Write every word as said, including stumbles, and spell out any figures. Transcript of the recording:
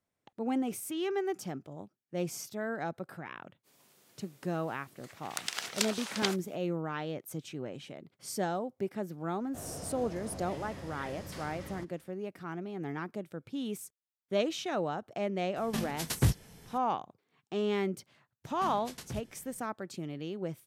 But when they see him in the temple, they stir up a crowd to go after Paul. And it becomes a riot situation. So, because Roman soldiers don't like riots, riots aren't good for the economy and they're not good for peace, they show up and they arrest Paul. And Paul takes this opportunity with